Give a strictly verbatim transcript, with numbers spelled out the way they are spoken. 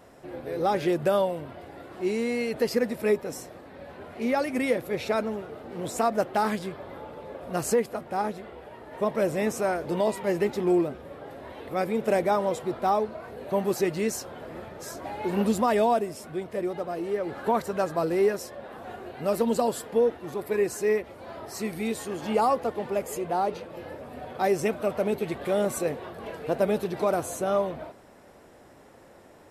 Lagedão e Teixeira de Freitas. E alegria, fechar no, no sábado à tarde, na sexta à tarde, com a presença do nosso presidente Lula, que vai vir entregar um hospital, como você disse, um dos maiores do interior da Bahia, o Costa das Baleias. Nós vamos aos poucos oferecer serviços de alta complexidade, a exemplo, tratamento de câncer, tratamento de coração,